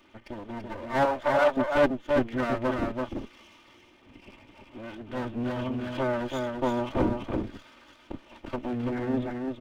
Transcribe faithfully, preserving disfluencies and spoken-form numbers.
Also has a head screwdriver that does not have for a couple of years.